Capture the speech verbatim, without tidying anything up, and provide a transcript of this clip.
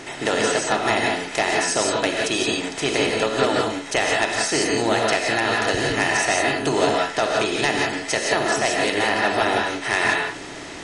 โดยเฉพาะแม่การส่งไปจีนที่ได้ตกลงจะหักซื้องัวจากลาวถึงห้าแสนตัวต่อปีนั้นจะต้องใช้เวลาระวังหา